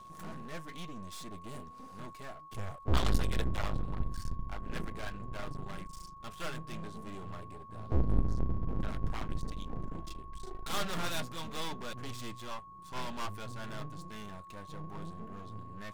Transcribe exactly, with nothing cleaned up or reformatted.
I'm never eating this shit again. No cap. Cap. Unless I get a thousand likes. I've never gotten a thousand likes. I'm starting to think this video might get a thousand likes. And I promise to eat three chips. I don't know how that's gonna go, but appreciate y'all. Follow my face. Sign out this thing. I'll catch y'all boys and girls in the next.